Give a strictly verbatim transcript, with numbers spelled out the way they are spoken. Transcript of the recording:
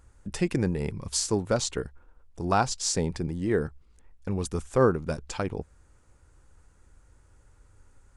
had taken the name of Sylvester, the last saint in the year, and was the third of that title.